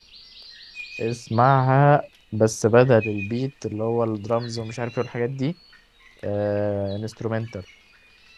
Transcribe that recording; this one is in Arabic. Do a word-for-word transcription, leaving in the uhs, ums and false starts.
اسمعها، بس بدل البيت اللي هو الدرامز ومش عارف ايه والحاجات دي، آه انسترومنتال.